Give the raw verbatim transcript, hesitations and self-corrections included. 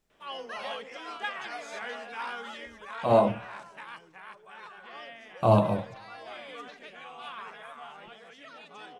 اه اه اه